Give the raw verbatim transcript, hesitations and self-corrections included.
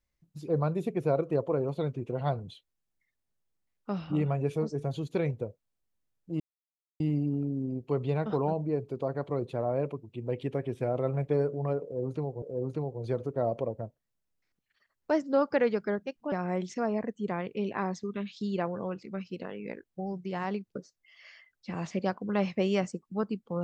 El man dice que se va a retirar por ahí a los treinta y tres años. Y el Ajá. man ya está, está en sus treinta. Y, y pues viene a Ajá. Colombia, entonces tengo que aprovechar a ver, porque quién va y quita que sea realmente uno, el último, el último concierto que haga por acá. Pues no, pero yo creo que cuando ya él se vaya a retirar, él hace una gira, una última gira a nivel mundial y pues ya sería como la despedida, así como tipo